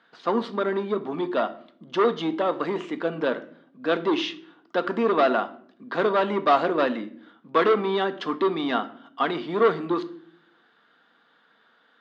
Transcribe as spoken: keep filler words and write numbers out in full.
संस्मरणीय भूमिका जो जीता वही सिकंदर, गर्दिश, तकदीर वाला, घरवाली बाहरवाली, बडे मियाँ छोटे मियाँ आणि हिरो हिंदुस्तान